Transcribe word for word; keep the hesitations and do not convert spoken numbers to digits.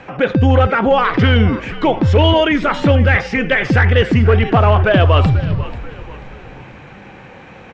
Abertura da boate, com sonorização desce, desce agressiva de Parauapebas.